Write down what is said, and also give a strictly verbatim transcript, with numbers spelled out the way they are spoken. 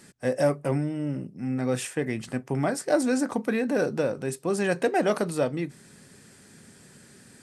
É, é, é um, um negócio diferente, né? Por mais que às vezes a companhia da, da, da esposa seja até melhor que a dos amigos.